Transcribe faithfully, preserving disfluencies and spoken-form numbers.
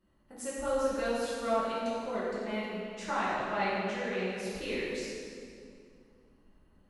And suppose a ghost brought into court demanding trial by a jury of his peers.